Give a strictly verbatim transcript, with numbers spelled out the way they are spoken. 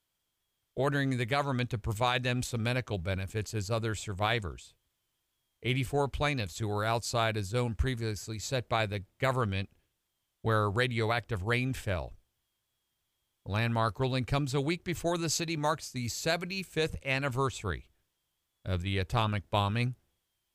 ordering the government to provide them some medical benefits as other survivors. eighty-four plaintiffs who were outside a zone previously set by the government where radioactive rain fell. The landmark ruling comes a week before the city marks the seventy-fifth anniversary of the atomic bombing.